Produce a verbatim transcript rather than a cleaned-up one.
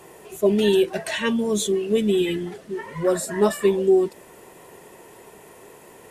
For me, a camel's whinnying was nothing more